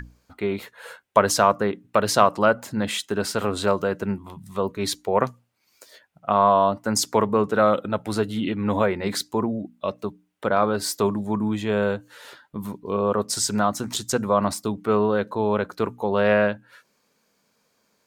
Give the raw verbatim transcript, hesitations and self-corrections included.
nějakých padesát let, než teda se rozjel tady ten velký spor. A ten spor byl teda na pozadí i mnoha jiných sporů, a to právě z toho důvodu, že v roce sedmnáct set třicet dva nastoupil jako rektor koleje